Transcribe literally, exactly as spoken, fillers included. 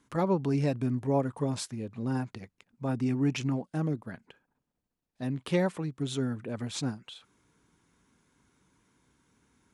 probably had been brought across the Atlantic by the original emigrant and carefully preserved ever since.